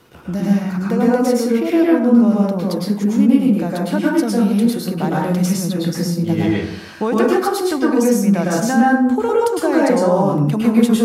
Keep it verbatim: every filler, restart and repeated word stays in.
네, 강대강대수를 피해라는 것도 어차피 국민이니까 좀 협의점이 조속히 마련됐으면 좋겠습니다. 예. 월드컵 소식도 보겠습니다. 지난 포르투갈전 경기